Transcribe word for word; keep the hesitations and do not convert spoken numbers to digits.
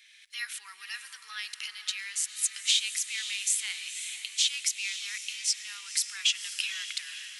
Therefore, whatever the blind panegyrists of Shakespeare may say, in Shakespeare there is no expression of character.